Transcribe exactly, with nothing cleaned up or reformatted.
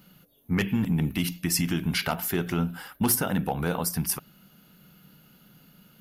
Mitten in dem dicht besiedelten Stadtviertel musste eine Bombe aus dem Zweiten